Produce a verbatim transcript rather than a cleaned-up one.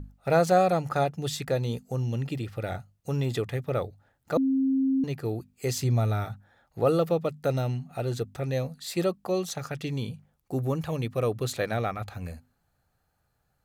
राजा रामघाट मूशिकानि उनमोनगिरिफोरा उननि जौथाइफोराव गावसोरनि राजधानिखौ एझिमाला, वलभपट्टनम आरो जोबथारनायाव चिरक्कल साखाथिनि गुबुन थावनिफोराव बोस्लायना लाना थाङो।